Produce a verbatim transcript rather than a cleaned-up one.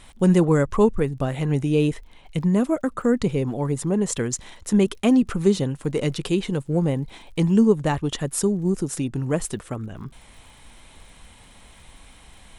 When they were appropriated by Henry the Eighth, it never occurred to him or his ministers to make any provision for the education of women in lieu of that which had so ruthlessly been wrested from them.